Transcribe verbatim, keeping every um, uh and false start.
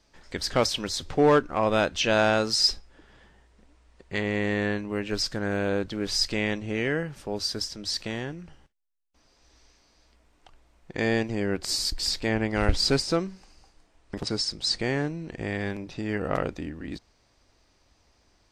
gives customer support, all that jazz. And we're just gonna do a scan here, full system scan. And here it's scanning our system. System scan, and here are the results.